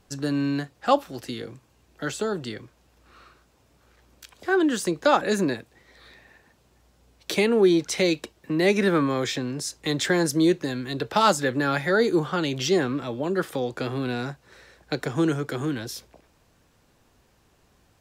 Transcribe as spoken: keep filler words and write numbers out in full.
has been helpful to you or served you. Kind of interesting thought, isn't it? Can we take negative emotions and transmute them into positive? Now, Harry Uhani Jim, a wonderful kahuna, a kahuna who kahunas,